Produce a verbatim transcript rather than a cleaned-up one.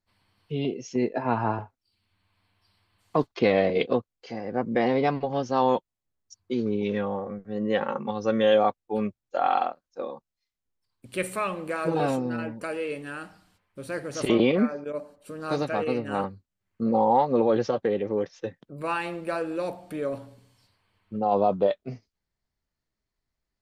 Sì, sì, ah, ok, ok, va bene, vediamo cosa ho io, vediamo cosa mi ero appuntato. Che fa un gallo su Ah, un'altalena? Lo sai cosa fa un sì, gallo su cosa fa, cosa fa? un'altalena? No, non lo voglio sapere forse. Va in galloppio. No, vabbè.